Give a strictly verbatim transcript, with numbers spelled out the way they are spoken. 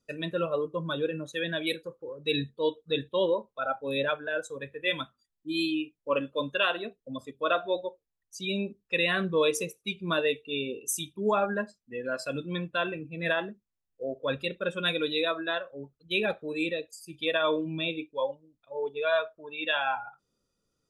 especialmente los adultos mayores, no se ven abiertos del, to del todo para poder hablar sobre este tema. Y por el contrario, como si fuera poco, siguen creando ese estigma de que si tú hablas de la salud mental en general, o cualquier persona que lo llegue a hablar, o llega a acudir a, siquiera a un médico, a un, o llega a acudir a,